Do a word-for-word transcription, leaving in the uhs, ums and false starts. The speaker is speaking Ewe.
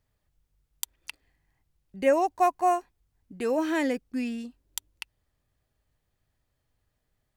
Ɖewo kɔkɔ, ɖewo hã le kpui.